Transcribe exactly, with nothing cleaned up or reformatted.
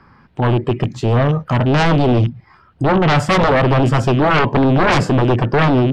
politik kecil karena gini, gue merasa bahwa organisasi gue walaupun gue sebagai ketuanya